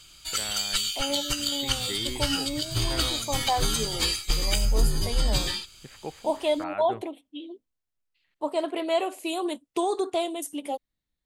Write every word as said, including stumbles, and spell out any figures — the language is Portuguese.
pra entender. É, ficou muito fantasioso, não gostei não. Ficou Porque no outro filme, porque no primeiro filme tudo tem uma explicação.